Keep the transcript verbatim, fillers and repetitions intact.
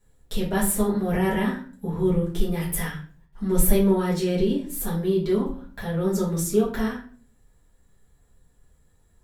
Kebaso Morara, Uhuru Kenyatta. Musaimo Wajeri, Samido, Kalonzo Musyoka,